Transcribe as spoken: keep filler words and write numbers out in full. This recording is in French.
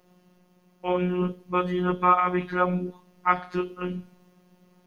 On continue pas avec l'amour. Acte un.